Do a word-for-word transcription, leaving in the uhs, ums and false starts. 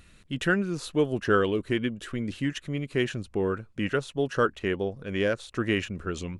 He turned to the swivel chair located between the huge communications board, the adjustable chart table, and the astrogation prism.